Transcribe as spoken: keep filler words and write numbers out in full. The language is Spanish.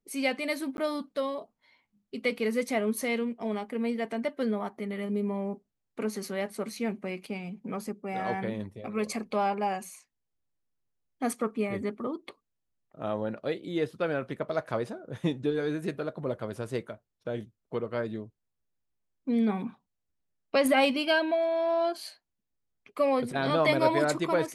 Si ya tienes un producto y te quieres echar un serum o una crema hidratante, pues no va a tener el mismo proceso de absorción. Puede que no se Ah, ok, puedan entiendo. aprovechar todas las, las propiedades Sí. del producto. Ah, bueno. Oye, ¿y esto también aplica para la cabeza? Yo a veces siento la, como la cabeza seca, o sea, el cuero cabelludo. No. Pues ahí digamos, como O sea, no no, me tengo refiero al mucho tipo de